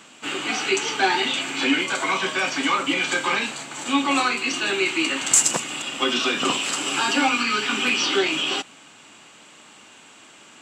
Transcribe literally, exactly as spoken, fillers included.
Speak Spanish. Señorita, ¿conoce usted al señor? ¿Viene usted con él? Nunca lo he visto en mi vida. What'd you say to him? I told him we were complete strangers.